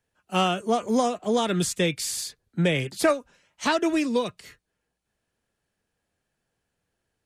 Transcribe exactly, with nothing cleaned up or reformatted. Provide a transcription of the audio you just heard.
Uh, lo- lo- a lot of mistakes made. So how do we look